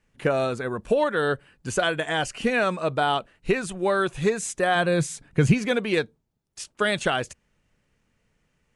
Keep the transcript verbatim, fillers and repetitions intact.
because a reporter decided to ask him about his worth, his status, because he's going to be a franchise